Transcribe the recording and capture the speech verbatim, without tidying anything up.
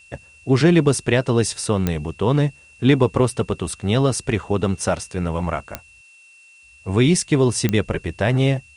уже либо спряталась в сонные бутоны, либо просто потускнела с приходом царственного мрака. Выискивал себе пропитание